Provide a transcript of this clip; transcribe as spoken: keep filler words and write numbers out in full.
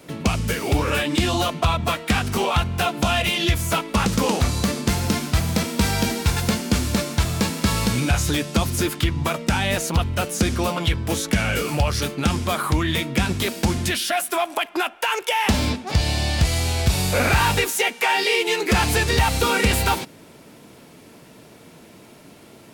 Бабы уронила баба катку, отоварили в сапатку. Нас литовцы в Кибартае с мотоциклом не пускают. Может, нам по хулиганке путешествовать на танке? Рады все калининградцы, для туристов